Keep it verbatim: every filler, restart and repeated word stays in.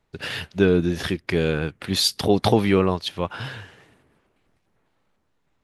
de, de trucs euh, plus trop trop violents, tu vois.